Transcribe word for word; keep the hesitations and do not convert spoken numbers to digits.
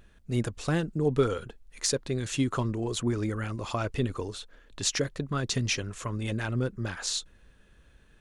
Neither plant nor bird, excepting a few condors wheeling around the higher pinnacles, distracted my attention from the inanimate mass.